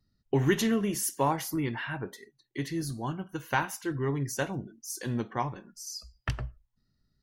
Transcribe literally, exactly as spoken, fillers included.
Originally sparsely inhabited, it is one of the faster growing settlements in the province.